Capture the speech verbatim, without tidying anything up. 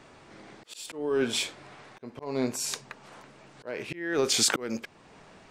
storage components right here. Let's just go ahead and